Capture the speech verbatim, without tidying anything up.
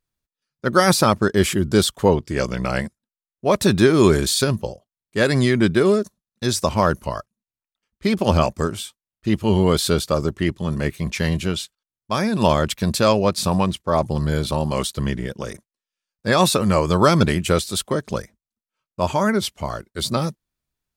The Grasshopper issued this quote the other night: "What to do is simple. Getting you to do it is the hard part." People helpers, people who assist other people in making changes, by and large can tell what someone's problem is almost immediately. They also know the remedy just as quickly. The hardest part is not